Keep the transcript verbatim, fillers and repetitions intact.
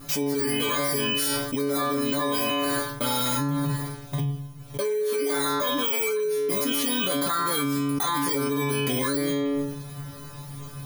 Fool in the essence, you never know it. Uh, yeah, I don't know, interesting, but kind of, I would say a little bit boring.